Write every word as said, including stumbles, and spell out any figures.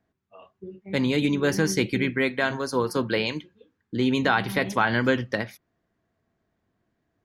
A near-universal security breakdown was also blamed, leaving the artifacts vulnerable to theft.